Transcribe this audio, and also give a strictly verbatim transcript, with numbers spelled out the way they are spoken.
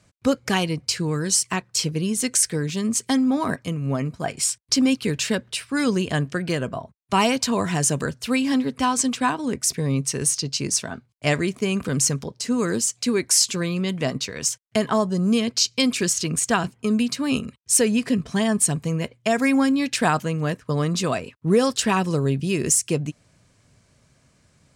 Book guided tours, activities, excursions, and more in one place to make your trip truly unforgettable. Viator has over three hundred thousand travel experiences to choose from. Everything from simple tours to extreme adventures and all the niche, interesting stuff in between. So you can plan something that everyone you're traveling with will enjoy. Real traveler reviews give the